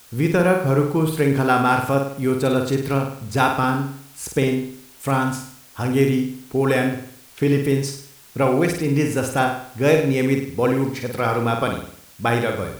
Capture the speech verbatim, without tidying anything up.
वितरकहरूको शृङ्खला मार्फत यो चलचित्र Japan, Spain, France, Hungary, Poland, Philippines र वेस्ट इन्डिज जस्ता गैर नियमित बलिउड क्षेत्रहरूमा पनि बाहिर गयो।